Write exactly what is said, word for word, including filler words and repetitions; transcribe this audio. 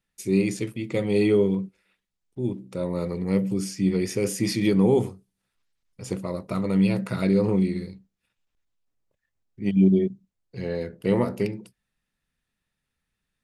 Sei, você fica meio. Puta, mano, não é possível. Aí você assiste de novo, aí você fala, tava na minha cara e eu não vi. E é, tem uma, tem,